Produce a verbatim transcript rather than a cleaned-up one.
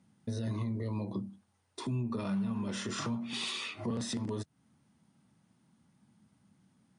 Neza nk'ingwe mu gutunganya amashusho, basimbuza